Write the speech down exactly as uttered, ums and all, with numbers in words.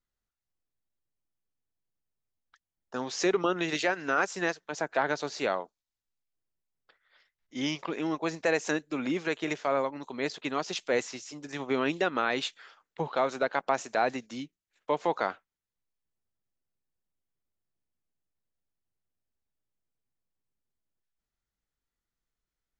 Então, o ser humano ele já nasce nessa, com essa carga social. E inclu- e uma coisa interessante do livro é que ele fala logo no começo que nossa espécie se desenvolveu ainda mais por causa da capacidade de fofocar.